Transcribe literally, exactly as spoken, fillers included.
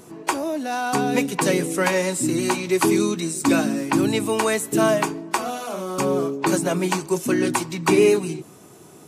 No lie. Make it tell your friends, say they feel this guy. Don't even waste time. Cause now me you go follow till the day we